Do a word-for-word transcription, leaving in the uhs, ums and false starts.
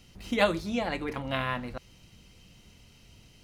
เที่ยวเหี้ยอะไรกูไปทำงานไอ้